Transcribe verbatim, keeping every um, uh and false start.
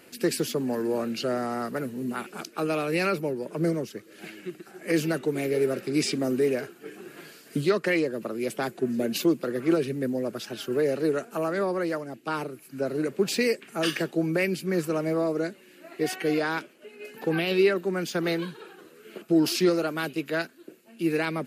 Els textos són molt bons. Uh, bueno, el de la Diana és molt bo, el meu no ho sé. És una comèdia divertidíssima, el d'ella. Jo creia que per dir estava convençut, perquè aquí la gent ve molt a passar-s'ho bé, a riure. A la meva obra hi ha una part de riure. Potser el que convenç més de la meva obra és que hi ha comèdia al començament, pulsió dramàtica i drama